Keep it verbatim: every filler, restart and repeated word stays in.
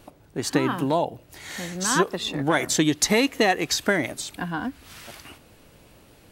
They stayed huh. low. Not so, the sugar. Right. So you take that experience. Uh-huh.